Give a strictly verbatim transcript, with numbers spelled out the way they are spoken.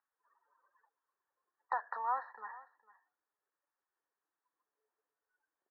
Так классно.